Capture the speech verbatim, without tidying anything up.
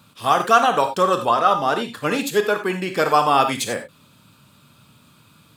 હાડકાના ડોક્ટરો દ્વારા મારી ઘણી છેતરપિંડી કરવામાં આવી છે.